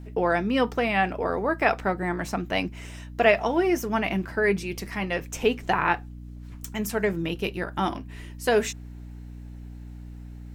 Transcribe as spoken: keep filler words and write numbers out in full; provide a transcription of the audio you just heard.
or a meal plan or a workout program or something. But I always want to encourage you to kind of take that and sort of make it your own. So